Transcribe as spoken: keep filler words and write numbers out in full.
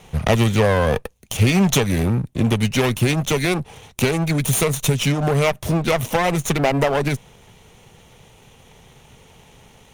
아주 저 개인적인 인터뷰 중에 개인적인 개인기 위트 센스 재주 유머 해학 풍자 파리스트를 만나고 어디